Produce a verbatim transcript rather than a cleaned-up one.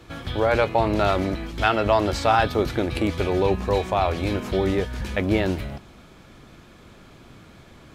Right up on, um, mounted on the side, so it's going to keep it a low profile unit for you. Again,